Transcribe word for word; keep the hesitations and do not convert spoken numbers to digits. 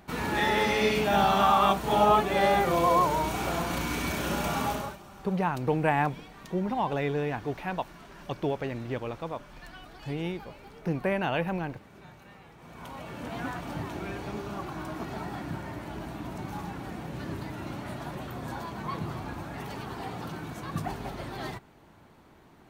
ทุกอย่างโรงแรมกูไม่ต้องออกอะไรเลยอ่ะกูแค่แบบเอาตัวไปอย่างเดียวแล้วก็แบบเฮ้ยตื่นเต้นอ่ะแล้วได้ทำงานกับ